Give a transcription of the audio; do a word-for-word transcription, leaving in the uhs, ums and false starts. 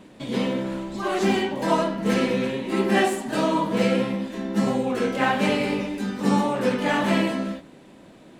Moi j'ai brodé une veste dorée pour le carré, pour le carré.